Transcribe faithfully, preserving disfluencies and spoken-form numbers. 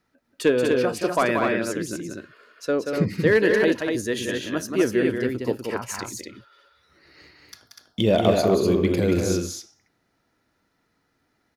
to, to justify another season. So, so they're in a tight, tight position. It must be a very, very difficult casting. Yeah, yeah, absolutely, because